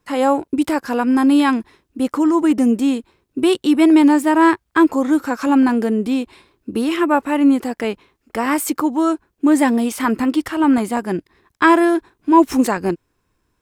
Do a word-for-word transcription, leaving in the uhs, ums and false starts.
थायाव बिथा खालामनानै आं बेखौ लुबैदों दि बे इभेन्ट मेनेजारआ आंखौ रोखा खालामनांगोन दि बे हाबाफारिनि थाखाय गासिखौबो मोजाङै सानथांखि खालामनाय जागोन आरो मावफुंजागोन।